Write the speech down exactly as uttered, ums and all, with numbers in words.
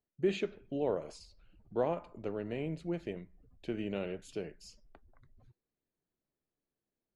Bishop Lauras brought the remains with him to the United States.